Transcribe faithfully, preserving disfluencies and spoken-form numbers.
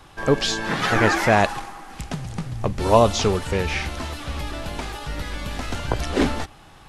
Oops, that guy's fat. A broad swordfish.